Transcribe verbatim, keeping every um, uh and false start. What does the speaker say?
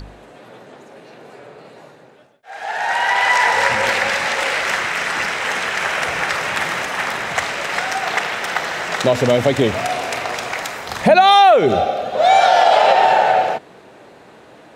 Nice, man. Thank you. Hello!